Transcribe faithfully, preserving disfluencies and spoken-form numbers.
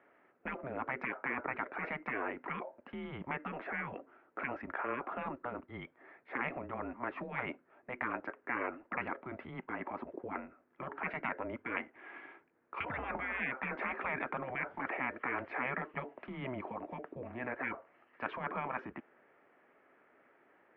นอกเหนือไปจากการประหยัดค่าใช้จ่ายเพราะที่ไม่ต้องเช่าคลังสินค้าเพิ่มเติมอีกใช้หุ่นยนต์มาช่วยในการจัดการประหยัดพื้นที่ไปพอสมควรลดค่าใช้จ่ายตัวนี้ไปเขาประเมินว่าการใช้เครนอัตโนมัติมาแทนการใช้รถยกที่มีคนควบคุมเนี่ยนะครับจะช่วยเพิ่มประสิทธิ